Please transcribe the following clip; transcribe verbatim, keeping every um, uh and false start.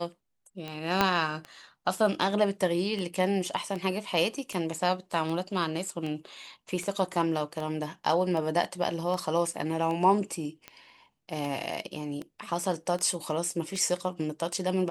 يعني ده اصلا اغلب التغيير اللي كان مش احسن حاجه في حياتي كان بسبب التعاملات مع الناس، وان في ثقه كامله والكلام ده. اول ما بدات بقى اللي هو خلاص انا لو مامتي آه يعني حصل تاتش وخلاص مفيش ثقه من التاتش ده من